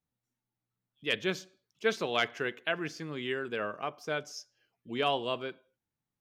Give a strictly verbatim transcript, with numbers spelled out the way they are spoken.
yeah, just just electric. Every single year there are upsets. We all love it.